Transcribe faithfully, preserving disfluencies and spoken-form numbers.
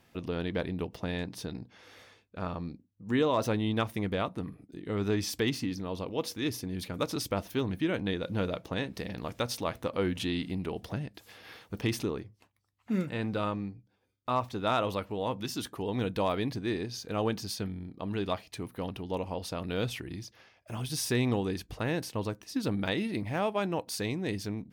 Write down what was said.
learning about indoor plants and um, realised I knew nothing about them or these species. And I was like, what's this? And he was going, that's a spathiphyllum. If you don't need that, know that plant, Dan, like that's like the O G indoor plant, the peace lily. Mm. And um, after that, I was like, well, oh, this is cool. I'm going to dive into this. And I went to some, I'm really lucky to have gone to a lot of wholesale nurseries. And I was just seeing all these plants and I was like, this is amazing. How have I not seen these? And